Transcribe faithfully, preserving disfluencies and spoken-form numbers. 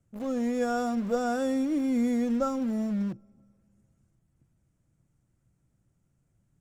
قضي بينهم